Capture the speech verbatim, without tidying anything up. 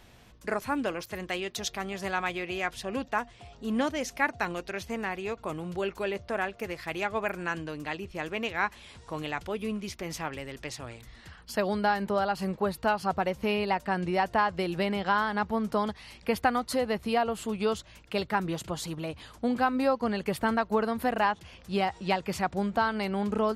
rozando los treinta y ocho escaños de la mayoría absoluta, y no descartan otro escenario con un vuelco electoral que dejaría gobernando en Galicia al B N G con el apoyo indispensable del P S O E. Segunda en todas las encuestas aparece la candidata del B N G, Ana Pontón, que esta noche decía a los suyos que el cambio es posible. Un cambio con el que están de acuerdo en Ferraz y, a, y al que se apuntan en un rol